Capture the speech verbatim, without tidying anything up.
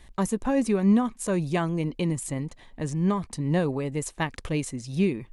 I suppose you are not so young and innocent as not to know where this fact places you.